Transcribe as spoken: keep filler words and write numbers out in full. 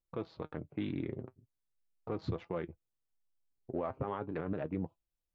قصة، كان في قصة شوية. وأفلام عادل إمام القديمة